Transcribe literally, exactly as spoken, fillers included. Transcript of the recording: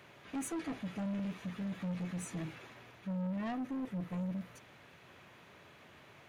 es el capitán del equipo de competición, Reinaldo Ribeiro.